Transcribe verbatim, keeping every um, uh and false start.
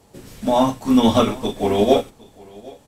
マークのあるところを